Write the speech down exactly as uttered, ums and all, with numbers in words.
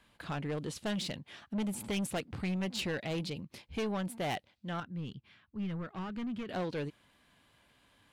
mitochondrial dysfunction. I mean, it's things like premature aging. Who wants that? Not me. You know, we're all going to get older.